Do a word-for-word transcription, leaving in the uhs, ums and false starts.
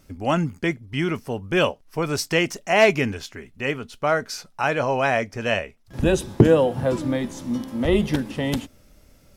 One big, beautiful bill for the state's ag industry. David Sparks, Idaho Ag Today. This bill has made some major change.